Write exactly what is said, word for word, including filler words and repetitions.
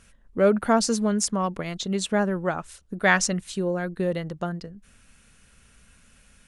Road crosses one small branch and is rather rough. The grass and fuel are good and abundant.